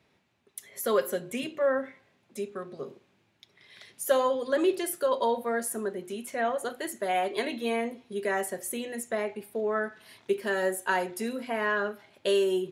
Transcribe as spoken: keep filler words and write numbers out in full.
So it's a deeper, deeper blue. So let me just go over some of the details of this bag. And again, you guys have seen this bag before because I do have a